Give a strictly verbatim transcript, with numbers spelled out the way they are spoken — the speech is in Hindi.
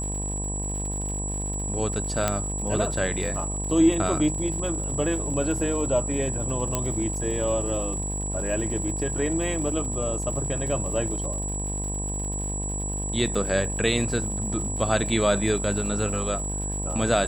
बहुत अच्छा बहुत अच्छा आइडिया है। हाँ, तो ये इनको हाँ। बीच बीच में बड़े मजे से हो जाती है, झरनों वरनों के बीच से और हरियाली के बीच से। ट्रेन में मतलब सफर करने का मजा ही कुछ और। ये तो है, ट्रेन से बाहर की वादियों का जो नजर होगा मजा आ